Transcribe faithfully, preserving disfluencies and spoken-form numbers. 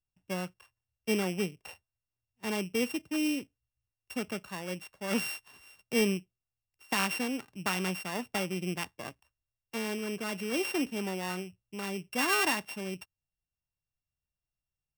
book in a week. And I basically took a college course in fashion by myself by reading that book. And when graduation came along, my dad actually